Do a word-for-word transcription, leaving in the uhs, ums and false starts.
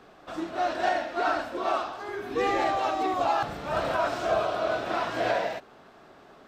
Citadelle, casse-toi!